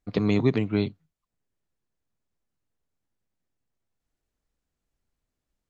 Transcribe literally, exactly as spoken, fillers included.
trăm mi li whipping cream.